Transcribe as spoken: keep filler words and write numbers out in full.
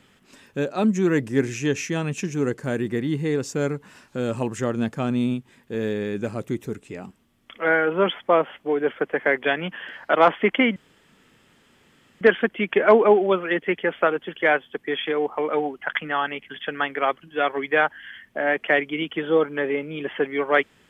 ئەم جورە گرژێشیانە چ جورە کاریگەری هەیە لەسەر هەڵبژاردنەکانی داهاتووی تورکیا؟ زۆر سپاس بۆ دەرفەتە کاکجانی. ڕاستیەکەی دەرفەتی کە ئەو ئەو وەزعیەتێکی ئێستا لە تورکیا هاتووەتە پێشێ و هەڵ ئەو تەقینەوانەی کە چەند مانگ ڕابردوودا ڕوویدا کاریگەریەکی زۆر نەرێنی لەسەر بیرڕای